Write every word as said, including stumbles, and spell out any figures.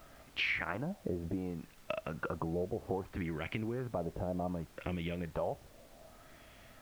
China as being a, a global force to be reckoned with by the time I'm a I'm a young adult.